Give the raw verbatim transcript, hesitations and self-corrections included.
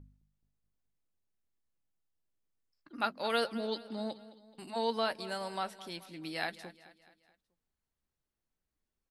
Bak orada Muğla, Muğla inanılmaz keyifli bir yer. Çok